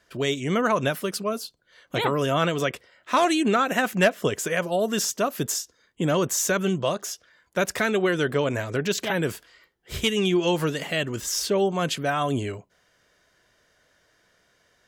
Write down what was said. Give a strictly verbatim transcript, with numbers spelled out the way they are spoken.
way. You remember how Netflix was? Like yeah. early on, it was like, how do you not have Netflix? They have all this stuff. It's, you know, it's seven bucks. That's kind of where they're going now. They're just yeah. kind of hitting you over the head with so much value.